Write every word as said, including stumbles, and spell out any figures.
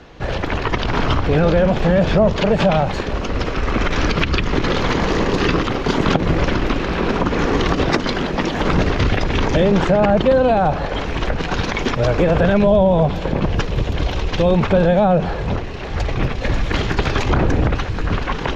Que no queremos tener sorpresas. Entra piedra. Pues aquí la tenemos, todo un pedregal.